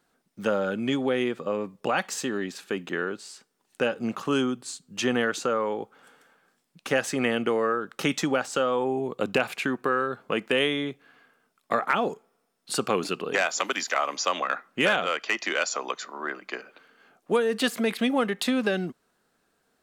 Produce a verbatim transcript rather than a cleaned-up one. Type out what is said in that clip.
the new wave of Black Series figures that includes Jyn Erso, Cassian Andor, K two S O, a Death Trooper. Like, they are out, supposedly. Yeah, somebody's got them somewhere. Yeah. The uh, K two S O looks really good. Well, it just makes me wonder, too, then,